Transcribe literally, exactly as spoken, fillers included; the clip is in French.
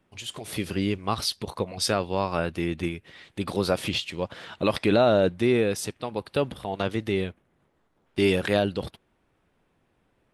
jusqu'en février, mars pour commencer à avoir euh, des, des, des grosses affiches, tu vois. Alors que là, euh, dès euh, septembre, octobre, on avait des, des Real Dortmund